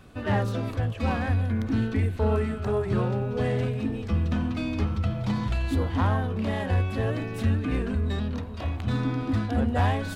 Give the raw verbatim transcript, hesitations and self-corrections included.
Glass of French wine before you go your way. So how can I tell it to you? A nice